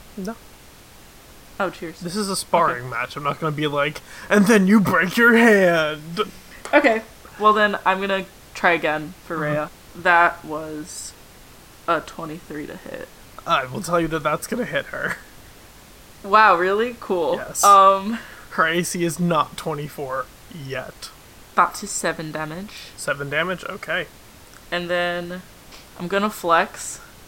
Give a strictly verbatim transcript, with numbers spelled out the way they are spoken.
No. Oh, cheers. This is a sparring okay. match. I'm not going to be like, and then you break your hand. Okay. Well, then I'm going to try again for mm-hmm. Rhea. That was a twenty-three to hit. I will tell you that that's going to hit her. Wow, really? Cool. Yes. Um, her A C is not twenty-four yet. That's his seven damage. Seven damage? Okay. And then I'm going to flex